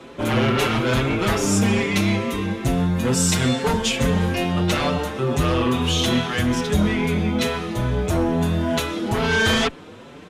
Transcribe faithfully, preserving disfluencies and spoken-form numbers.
Then the sea, the simple truth about the love she brings to me.